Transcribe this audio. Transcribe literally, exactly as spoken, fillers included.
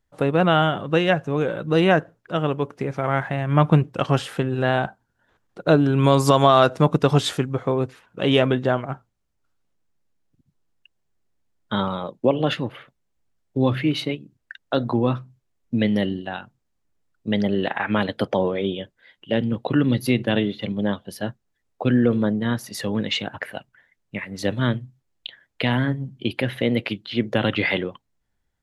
طيب انا ضيعت وق- ضيعت اغلب وقتي صراحة، يعني ما كنت اخش في ال- المنظمات، ما كنت اخش في البحوث ايام الجامعة. آه والله شوف، هو في شيء أقوى من ال من الأعمال التطوعية، لأنه كل ما تزيد درجة المنافسة كل ما الناس يسوون أشياء أكثر. يعني زمان كان يكفي إنك تجيب درجة حلوة،